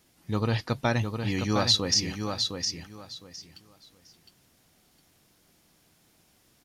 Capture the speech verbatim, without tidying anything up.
Logró escapar y huyó a Suecia.